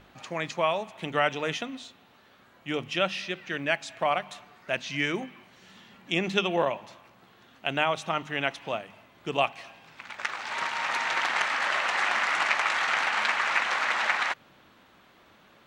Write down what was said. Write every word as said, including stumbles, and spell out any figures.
of twenty twelve. Congratulations. You have just shipped your next product, that's you, into the world. And now it's time for your next play. Good luck.